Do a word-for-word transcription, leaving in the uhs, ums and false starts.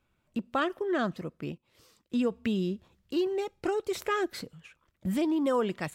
Υπάρχουν άνθρωποι οι οποίοι είναι πρώτης τάξεως. Δεν είναι όλοι